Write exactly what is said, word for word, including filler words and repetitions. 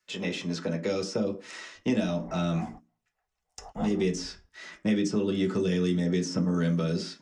imagination is going to go. So, you know, um, maybe it's maybe it's a little ukulele, maybe it's some marimbas,